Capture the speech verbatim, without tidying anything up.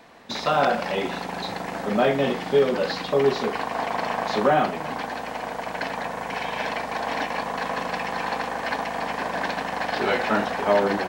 Side agents, the magnetic field that's totally sur surrounding them. So that turns the power.